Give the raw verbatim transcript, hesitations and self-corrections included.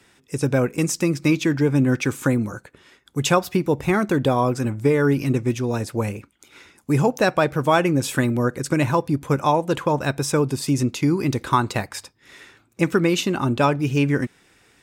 It's about Instinct's nature-driven nurture framework, which helps people parent their dogs in a very individualized way. We hope that by providing this framework, it's going to help you put all of the twelve episodes of Season two into context. Information on dog behavior